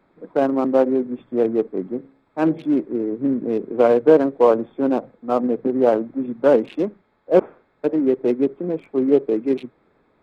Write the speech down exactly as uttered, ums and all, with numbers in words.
فرمانداری گشتیاری پیگیر همچی هم رایدارن کوalisyona نام نتریال دیجی دایشی اف یه پیگیرتیمش و یه پیگیرش